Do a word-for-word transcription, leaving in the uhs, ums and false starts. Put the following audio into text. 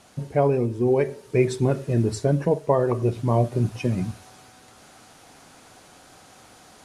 Paleozoic basement in the central part of this mountain chain.